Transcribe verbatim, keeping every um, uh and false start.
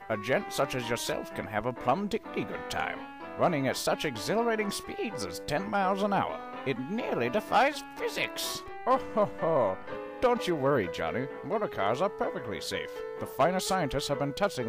A gent such as yourself can have a plum tickety good time, running at such exhilarating speeds as ten miles an hour. It nearly defies physics. Oh ho ho! Don't you worry, Johnny. Motor cars are perfectly safe. The finest scientists have been testing